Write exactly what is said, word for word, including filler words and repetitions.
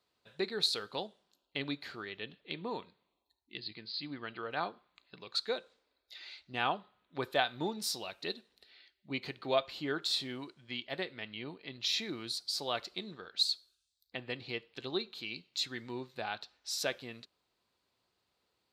bigger circle and we created a moon. As you can see, we render it out. It looks good. Now, with that moon selected, we could go up here to the edit menu and choose select inverse, and then hit the delete key to remove that second